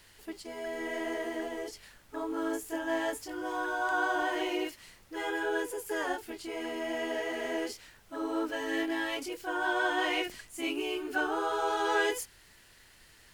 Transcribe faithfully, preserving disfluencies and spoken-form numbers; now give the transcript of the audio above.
Suffragette, almost the last alive. Nana was a suffragette, over ninety-five, singing voice.